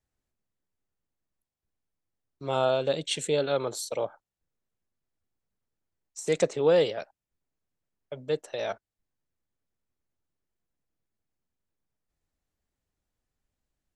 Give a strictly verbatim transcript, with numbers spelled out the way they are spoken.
ما لقيتش فيها الامل الصراحه. بس هي كانت هوايه، حبيتها يعني.